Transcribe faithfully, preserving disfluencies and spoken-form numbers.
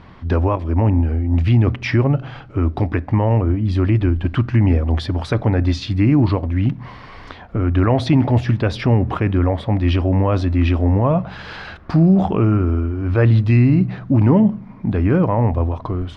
d'avoir vraiment une, une vie nocturne euh, complètement euh, isolée de, de toute lumière. Donc c'est pour ça qu'on a décidé aujourd'hui euh, de lancer une consultation auprès de l'ensemble des Géromoises et des Géromois pour euh, valider ou non, d'ailleurs, hein, on va voir que